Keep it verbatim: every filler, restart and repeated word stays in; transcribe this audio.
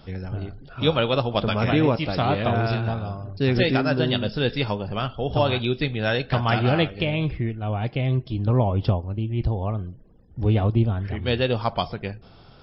嘅就可以。如果唔係，你覺得好核突嘅，接受得到先得咯。即係簡單真人類出嚟之後嘅係嘛，好開嘅妖精變晒啲。同埋如果你驚血啊或者驚見到內臟嗰啲，呢套可能會有啲反感。血咩啫？呢個黑白色嘅。